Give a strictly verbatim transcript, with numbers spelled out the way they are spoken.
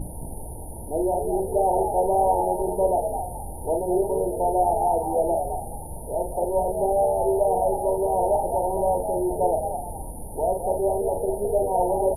من يهده الله فلا مضل له ومن يضلل فلا هادي له واشهد ان لا اله الا الله وحده لا شريك له واشهد ان سيدنا